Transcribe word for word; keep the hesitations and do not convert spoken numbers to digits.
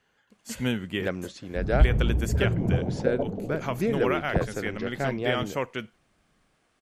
smugit, letat lite skatter och haft några actionscener, men liksom det är Uncharted